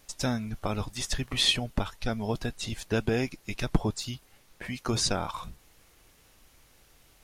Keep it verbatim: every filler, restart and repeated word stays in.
Distinguent par leur distribution par cames rotatives Dabeg et Caprotti, puis Cossard.